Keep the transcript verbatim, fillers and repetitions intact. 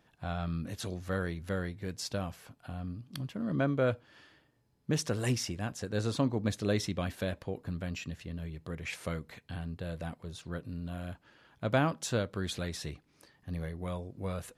Um, it's all very, very good stuff. Um, I'm trying to remember Mister Lacey, that's it. There's a song called Mister Lacey by Fairport Convention, if you know your British folk, and uh, that was written uh, about uh, Bruce Lacey. Anyway, well worth